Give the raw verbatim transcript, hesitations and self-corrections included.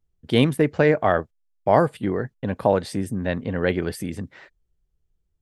games they play are far fewer in a college season than in a regular season.